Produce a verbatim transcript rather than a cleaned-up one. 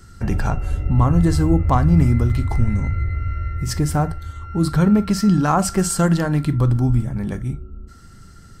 दिखा, मानो जैसे वो पानी नहीं बल्कि खून हो। इसके साथ उस घर में किसी लाश के सड़ जाने की बदबू भी आने लगी।